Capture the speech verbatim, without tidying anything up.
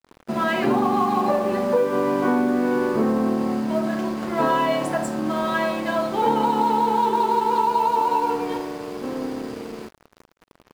My own, a little prize that's mine alone.